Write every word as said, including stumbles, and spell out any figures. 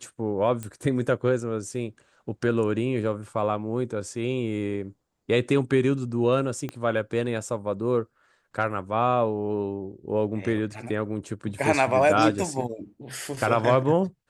tipo, óbvio que tem muita coisa, mas assim, o Pelourinho já ouvi falar muito, assim, e, e aí tem um período do ano, assim, que vale a pena ir a Salvador, Carnaval, ou, ou algum É, o período que carna- tem algum tipo o de carnaval é festividade, muito assim. bom. Carnaval é bom?